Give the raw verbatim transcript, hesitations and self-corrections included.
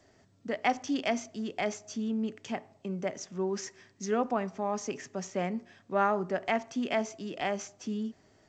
The F T S E S T Mid Cap Index rose zero point four six percent while the F T S E S T